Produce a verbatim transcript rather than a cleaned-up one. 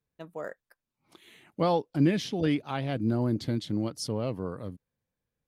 of work? Well, initially, I had no intention whatsoever of